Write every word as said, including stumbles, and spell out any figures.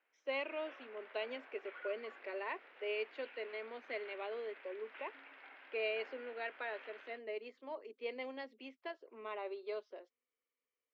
cerros y montañas que se pueden escalar. De hecho, tenemos el Nevado de Toluca, que es un lugar para hacer senderismo y tiene unas vistas maravillosas.